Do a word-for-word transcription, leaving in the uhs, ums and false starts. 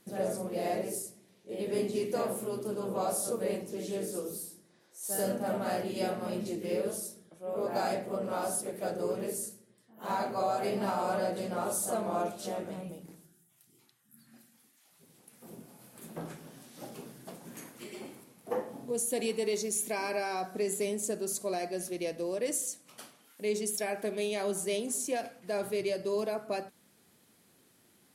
entre as mulheres, e bendito é o fruto do vosso ventre, Jesus. Santa Maria, Mãe de Deus, rogai por nós, pecadores, agora e na hora de nossa morte. Amém. Gostaria de registrar a presença dos colegas vereadores, registrar também a ausência da vereadora Pat...